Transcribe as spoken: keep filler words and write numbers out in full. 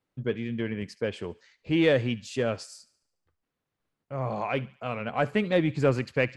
but he didn't do anything special. Here, he just... Oh, I, I don't know. I think maybe because I was expecting